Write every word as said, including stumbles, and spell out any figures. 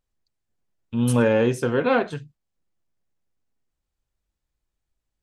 Hum, É, isso é verdade.